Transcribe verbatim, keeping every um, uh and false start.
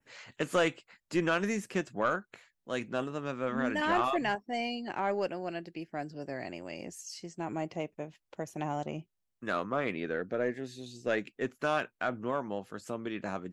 It's like, do none of these kids work? Like, none of them have ever had a not job? Not for nothing. I wouldn't have wanted to be friends with her anyways. She's not my type of personality. No, mine either. But I just was just like, it's not abnormal for somebody to have a